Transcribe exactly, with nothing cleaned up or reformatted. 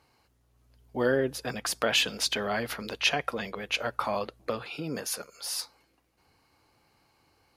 Words and expressions derived from the Czech language are called bohemisms.